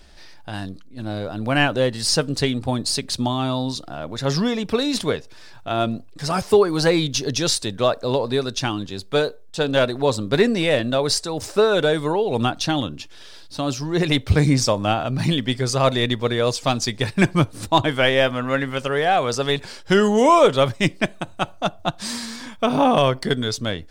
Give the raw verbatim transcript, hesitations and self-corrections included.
And, you know, and went out there, did seventeen point six miles, uh, which I was really pleased with, because um, I thought it was age adjusted like a lot of the other challenges, but turned out it wasn't. But in the end, I was still third overall on that challenge. So I was really pleased on that, and mainly because hardly anybody else fancied getting up at five a.m. and running for three hours. I mean, who would? I mean, oh, goodness me.